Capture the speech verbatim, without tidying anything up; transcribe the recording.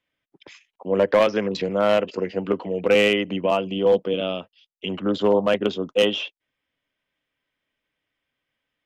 como le acabas de mencionar, por ejemplo, como Braid, Vivaldi, Opera, incluso Microsoft Edge.